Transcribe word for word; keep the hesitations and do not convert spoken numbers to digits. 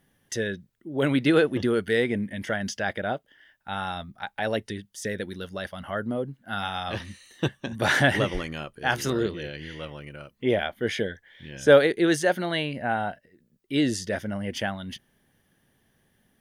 to when we do it, we do it big and, and try and stack it up. Um, I, I like to say that we live life on hard mode. Um, but leveling up. Absolutely. You're, yeah. You're leveling it up. Yeah, for sure. Yeah. So it, it was definitely, uh, is definitely a challenge.